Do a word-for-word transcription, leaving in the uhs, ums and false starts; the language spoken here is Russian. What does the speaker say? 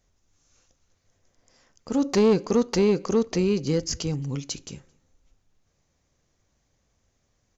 крутые крутые крутые детские мультики